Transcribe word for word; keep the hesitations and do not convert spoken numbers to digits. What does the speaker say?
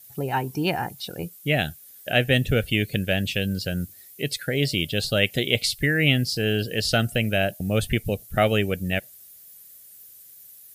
idea, actually. Yeah. I've been to a few conventions and it's crazy. Just like the experience is, is something that most people probably would never